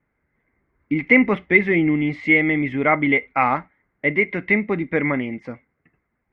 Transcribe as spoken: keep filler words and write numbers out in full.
Il tempo speso in un insieme misurabile A è detto tempo di permanenza.